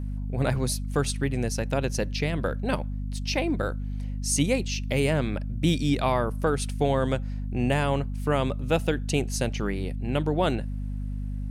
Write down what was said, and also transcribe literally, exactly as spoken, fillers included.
when I was first reading this, I thought it said chamber. No, it's chamber. C H A M B E R, first form, noun from the thirteenth century. Number one,